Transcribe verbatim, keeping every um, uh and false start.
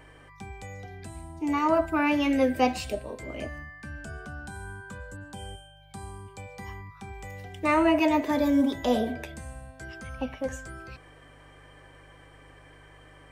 Now we're pouring in the vegetable oil. Now we're gonna put in the egg.